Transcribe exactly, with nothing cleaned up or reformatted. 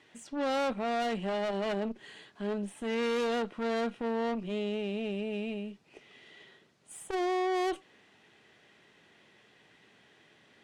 That's where I am, and say a prayer for me. So